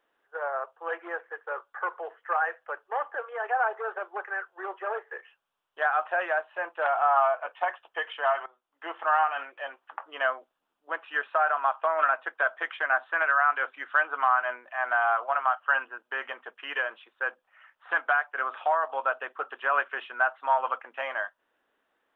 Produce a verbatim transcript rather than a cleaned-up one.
uh, Pelagius. It's a purple stripe, but most of them, yeah, I got ideas of looking at real jellyfish. Yeah, I'll tell you, I sent a, uh, a text picture. I was goofing around and, and, you know, went to your site on my phone, and I took that picture, and I sent it around to a few friends of mine, and, and uh, one of my friends is big into PETA, and she said, sent back that it was horrible that they put the jellyfish in that small of a container.